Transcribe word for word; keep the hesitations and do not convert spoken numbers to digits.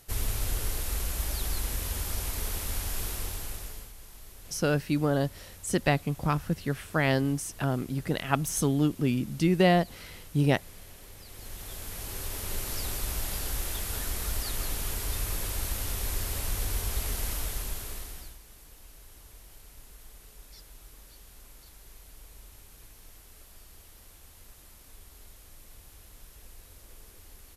So if you want to sit back and quaff with your friends, um, you can absolutely do that. You got